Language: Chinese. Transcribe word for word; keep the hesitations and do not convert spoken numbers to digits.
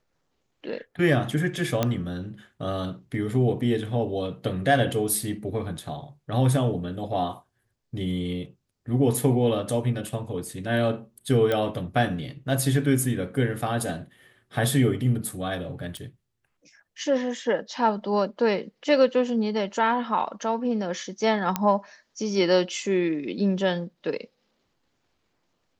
对，对呀，就是至少你们，呃，比如说我毕业之后，我等待的周期不会很长。然后像我们的话，你如果错过了招聘的窗口期，那要就要等半年，那其实对自己的个人发展还是有一定的阻碍的，我感觉。是是是，差不多。对，这个就是你得抓好招聘的时间，然后积极的去应征。对。